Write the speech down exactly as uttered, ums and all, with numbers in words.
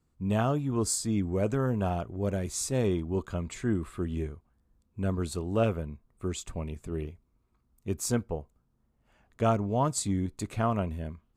Now you will see whether or not what I say will come true for you. Numbers eleven, verse twenty-three. It's simple. God wants you to count on Him.